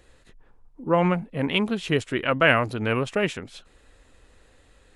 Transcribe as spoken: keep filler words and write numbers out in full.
Roman, and English history abounds in illustrations.